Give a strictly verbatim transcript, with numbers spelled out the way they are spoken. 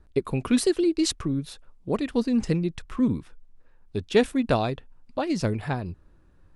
It conclusively disproves what it was intended to prove, that Geoffrey died by his own hand.